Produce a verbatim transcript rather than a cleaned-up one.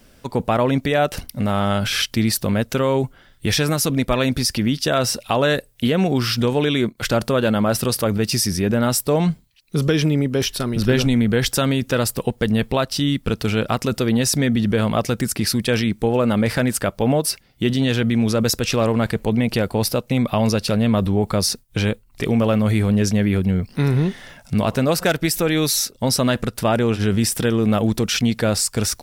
Ako paralympiád na štyristo metrov, je šesťnásobný paralympijský víťaz, ale jemu už dovolili štartovať aj na majstrovstvách dvetisícjedenásť. S bežnými bežcami. S bežnými bežcami, teraz to opäť neplatí, pretože atletovi nesmie byť behom atletických súťaží povolená mechanická pomoc, jedine, že by mu zabezpečila rovnaké podmienky ako ostatným a on zatiaľ nemá dôkaz, že tie umelé nohy ho neznevýhodňujú. Mm-hmm. No a ten Oscar Pistorius, on sa najprv tváril, že vystrelil na útočníka skrz